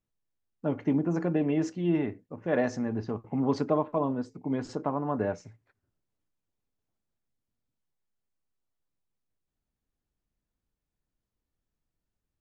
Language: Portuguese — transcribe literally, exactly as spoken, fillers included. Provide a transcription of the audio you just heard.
Não, porque tem muitas academias que oferecem, né? desse- Como você estava falando, nesse- no começo você estava numa dessa.